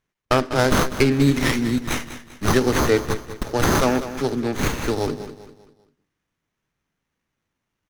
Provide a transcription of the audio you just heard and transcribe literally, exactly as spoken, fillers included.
Impasse Émile Junique, zéro sept trois cents Tournon-sur-Rhône.